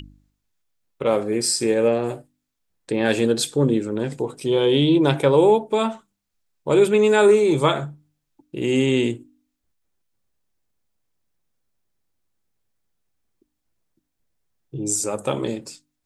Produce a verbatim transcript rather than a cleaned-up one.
para ver se ela tem a agenda disponível, né? Porque aí naquela, opa, olha os meninos ali, vai. E exatamente.